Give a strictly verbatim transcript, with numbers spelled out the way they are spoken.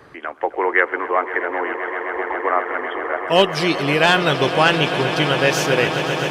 Un po' quello che è avvenuto anche da noi con un'altra misura. Oggi l'Iran, dopo anni, continua ad essere